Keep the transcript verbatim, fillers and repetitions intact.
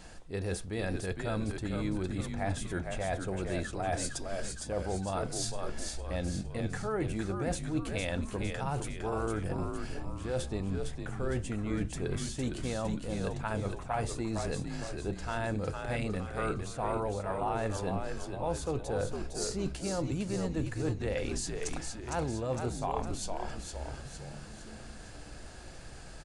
it has been to come to you with these pastor chats over these last several months and encourage you the best we can from God's Word, and just encouraging you to seek Him in the time of crises and the time of pain and hurt and sorrow in our lives, and also to seek Him even in the good days. I love the Psalms.